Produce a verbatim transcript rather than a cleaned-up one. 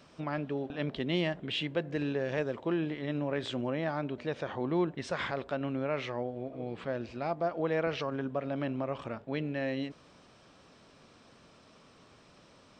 ما عنده الإمكانية باش يبدل هذا الكل، لأنه رئيس الجمهورية عنده ثلاثة حلول: يصحح القانون ويرجعوا فعل اللعبة، ولا يرجعوا للبرلمان مرة أخرى وين